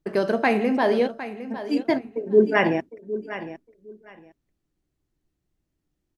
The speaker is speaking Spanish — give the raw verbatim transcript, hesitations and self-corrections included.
porque otro país lo invadió, país lo invadió. Existen Bulgaria. Bulgaria. Bulgaria.